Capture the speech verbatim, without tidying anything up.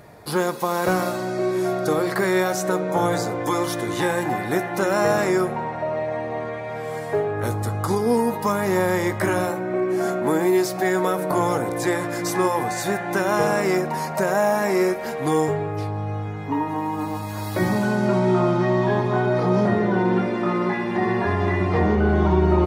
Уже пора, только я с тобой забыл, что я не летаю. Это глупая игра, мы не спим, а в городе снова светает, тает ночь.